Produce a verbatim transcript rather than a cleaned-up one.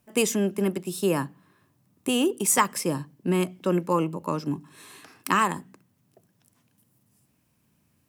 κρατήσουν την επιτυχία. Τι, εισάξια με τον υπόλοιπο κόσμο. Άρα,